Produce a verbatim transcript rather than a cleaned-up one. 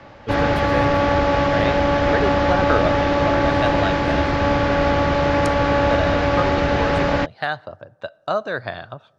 Just don't you think? Right? Pretty clever on his part, I kinda like that. But, uh, Pearl, of course, is only half of it. The other half